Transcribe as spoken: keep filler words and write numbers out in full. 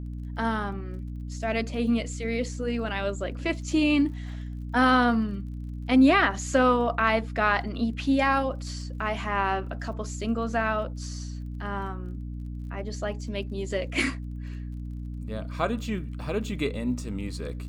Um, started taking it seriously when I was like fifteen. Um, and yeah, so I've got an E P out. I have a couple singles out. Um, I just like to make music. Yeah. How did you, how did you get into music?